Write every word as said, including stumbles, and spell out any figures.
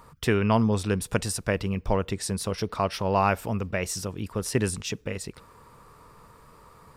to non-Muslims participating in politics and social cultural life on the basis of equal citizenship, basically.